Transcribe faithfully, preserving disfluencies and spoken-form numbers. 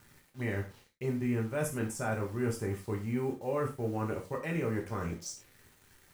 Mayor, in the investment side of real estate for you or for one for any of your clients?